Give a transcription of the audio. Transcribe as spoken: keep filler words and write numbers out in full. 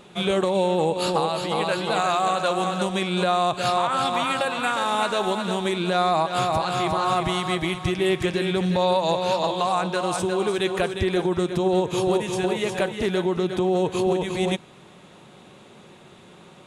ഇല്ലടോ, ആ വീടല്ലാതെ ഒന്നുമില്ല, ആ വീടല്ലാതെ ഒന്നുമില്ല. ഫാത്തിമ ബീവി വീട്ടിലേക്ക് ചെല്ലുമ്പോ അല്ലാഹുവിന്റെ റസൂൽ ഒരു കട്ടില് കൊടുത്തു, ഒരു ചെറിയ കട്ടില് കൊടുത്തു, ഒരു